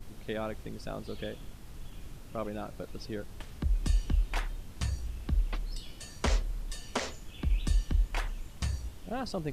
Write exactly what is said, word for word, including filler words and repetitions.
chaotic thing sounds okay. Probably not, but let's hear it. Ah, something